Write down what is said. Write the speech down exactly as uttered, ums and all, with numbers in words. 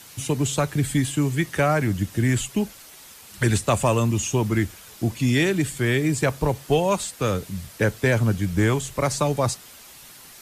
sobre o sacrifício vicário de Cristo. Ele está falando sobre o que ele fez e a proposta eterna de Deus para a salvação